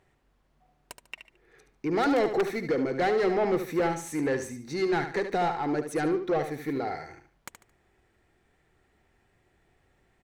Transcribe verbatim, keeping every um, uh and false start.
Emmanuel Kofi Game ganye mɔmefia si le zi dzi na keta ametianutoa fifi la.